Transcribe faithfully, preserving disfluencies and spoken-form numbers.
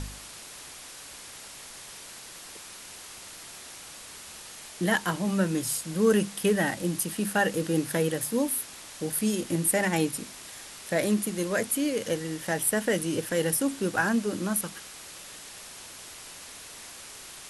لا، هم مش دورك كده. انت في فرق بين فيلسوف وفي انسان عادي. فانت دلوقتي الفلسفة دي، الفيلسوف بيبقى عنده نسق.